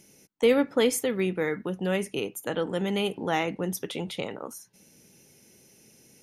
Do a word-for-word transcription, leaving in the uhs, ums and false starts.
They replace the reverb with noise gates that eliminate lag when switching channels.